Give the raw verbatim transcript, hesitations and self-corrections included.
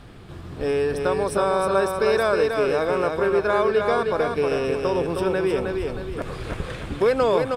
Eh, estamos a la espera de que hagan la prueba hidráulica para que todo funcione bien. Bueno.